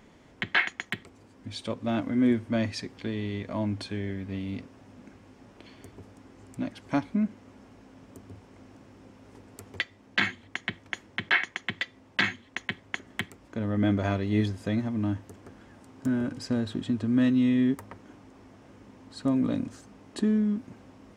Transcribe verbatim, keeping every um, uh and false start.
We stop that, we move basically onto the next pattern. Got to remember how to use the thing, haven't I? Uh, so switch into menu, song length two.